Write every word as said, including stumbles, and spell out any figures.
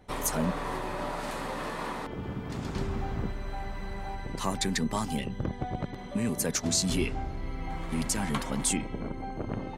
参与。他整整八年没有在除夕夜与家人团聚。